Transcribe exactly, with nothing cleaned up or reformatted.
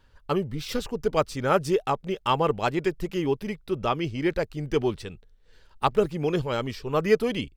আমি বিশ্বাস করতে পারছি না যে আপনি আমার বাজেটের থেকে এই অতিরিক্ত দামি হীরেটা কিনতে বলছেন! আপনার কি মনে হয় আমি সোনা দিয়ে তৈরি?